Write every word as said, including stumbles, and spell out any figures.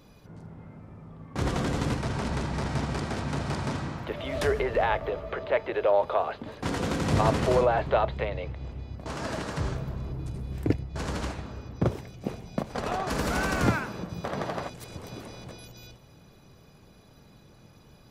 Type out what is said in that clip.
Diffuser is active, protected at all costs. Op four last stop standing.